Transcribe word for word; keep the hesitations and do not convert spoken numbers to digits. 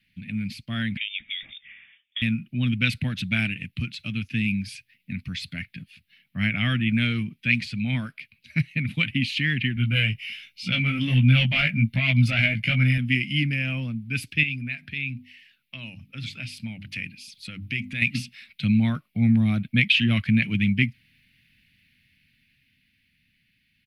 and inspiring. And one of the best parts about it, it puts other things in perspective, right? I already know, thanks to Mark and what he shared here today, some of the little nail-biting problems I had coming in via email and this ping and that ping. Oh, that's, that's small potatoes. So big thanks to Mark Ormrod. Make sure y'all connect with him. Big